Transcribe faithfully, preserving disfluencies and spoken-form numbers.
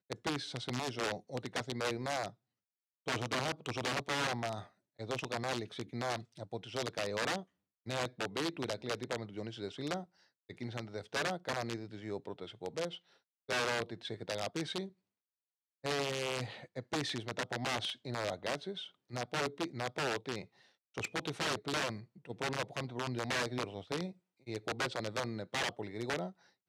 Επίσης, σας θυμίζω ότι καθημερινά το ζωντανό, το ζωντανό πρόγραμμα εδώ στο κανάλι ξεκινά από τις δώδεκα η ώρα. Νέα εκπομπή του Ηρακλή Αντίπα με τον Διονύση Δεσίλα. Ξεκίνησαν τη Δευτέρα, κάναν ήδη τις δύο πρώτες εκπομπές. Θεωρώ ότι τις έχετε αγαπήσει. Ε, επίσης, μετά από εμάς είναι ο Ραγκάτσης. Να πω, να πω ότι στο Spotify πλέον το πρόβλημα που είχαμε την προηγούμενη εβδομάδα έχει διορθωθεί. Οι εκπομπές ανεβαίνουν πάρα πολύ γρήγορα